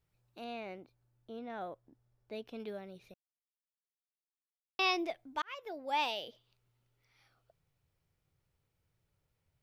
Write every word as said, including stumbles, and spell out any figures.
And, you know, they can do anything. And by the way,